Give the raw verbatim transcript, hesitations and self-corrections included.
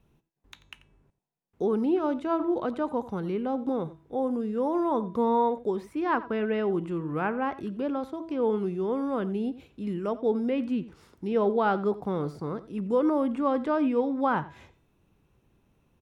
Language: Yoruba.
Òní ọjọ́rú ọjọ́ kọkànlélọ́gbọ̀n, oòrùn yóò ràn gan-an, kò sí àpẹẹrẹ òjò rárá. Ìgbélọsókè oòrùn yóò ràn ní ìlọ́po méjì ní ọwọ́ aago kan ọ̀sán. Ìgbóná ojú ọjọ́ yóò wà